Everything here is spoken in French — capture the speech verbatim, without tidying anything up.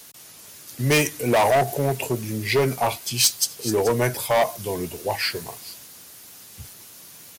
Mais la rencontre d'une jeune artiste le remettra dans le droit chemin.